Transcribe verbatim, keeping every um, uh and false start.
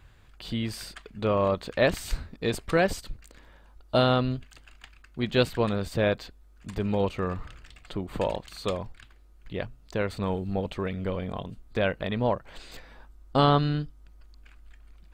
keys.s is pressed, um, we just want to set the motor to false. So yeah, there's no motoring going on there anymore. Um,